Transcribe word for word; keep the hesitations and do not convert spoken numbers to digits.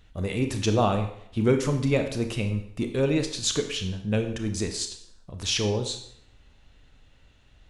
On the eighth of July, he wrote from Dieppe to the king the earliest description known to exist of the shores,